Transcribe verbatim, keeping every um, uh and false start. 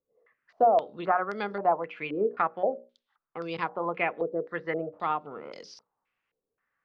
So we got to remember that we're treating a couple and we have to look at what their presenting problem is.